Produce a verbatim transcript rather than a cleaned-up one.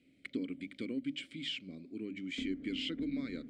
Wiktor Wiktorowicz Fiszman urodził się pierwszego maja